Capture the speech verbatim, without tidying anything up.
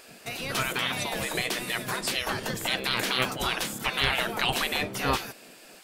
Could have absolutely made the difference here and not have won, but now you're going into